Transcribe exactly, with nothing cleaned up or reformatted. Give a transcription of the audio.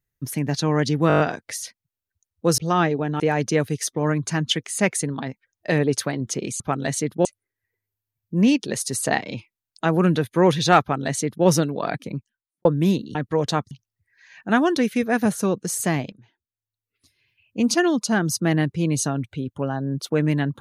something that already works was apply when I had the idea of exploring tantric sex in my early twenties, unless it was. Needless to say, I wouldn't have brought it up unless it wasn't working. For me, I brought up. And I wonder if you've ever thought the same. In general terms, men and penis-owned people and women and